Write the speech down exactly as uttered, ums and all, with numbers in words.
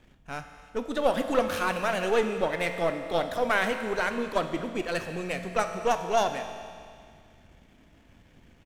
ฮะแล้วกูจะบอกให้กูรำคาญมากเลยนะเว้ยมึงบอกไอ้เนี่ยก่อนก่อนเข้ามาให้กูล้างมือก่อนปิดลูกบิดอะไรของมึงเนี่ยทุกรอบทุกรอบทุกรอบเนี่ย